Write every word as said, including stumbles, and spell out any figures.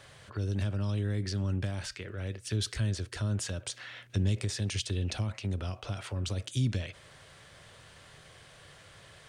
rather than having all your eggs in one basket, right? It's those kinds of concepts that make us interested in talking about platforms like eBay.